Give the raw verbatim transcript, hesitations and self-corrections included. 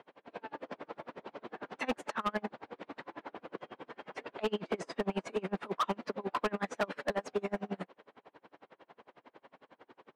It takes time to ages for me to even feel comfortable calling myself a lesbian.